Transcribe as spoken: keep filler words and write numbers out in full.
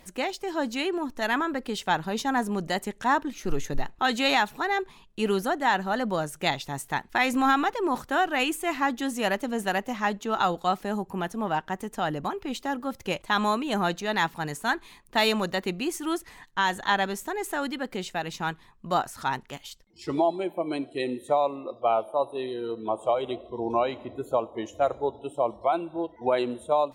گشت حاجیای محترمم به کشورهایشان از مدتی قبل شروع شده. حاجیای افغانم این روزا در حال بازگشت هستند. فیض محمد مختار رئیس حج و زیارت وزارت حج و اوقاف حکومت موقت طالبان پیشتر گفت که تمامی حاجیان افغانستان طی مدت بیست روز از عربستان سعودی به کشورشان باز خواهند گشت. شما میفهمین که امسال به اساس مسائل کرونایی که دو سال پیشتر بود، دو سال بند بود و امسال